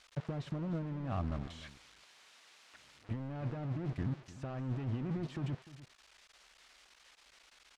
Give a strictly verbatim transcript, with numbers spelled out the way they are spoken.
Yaklaşmanın önemini anlamış. Günlerden bir gün sahilde yeni bir çocuk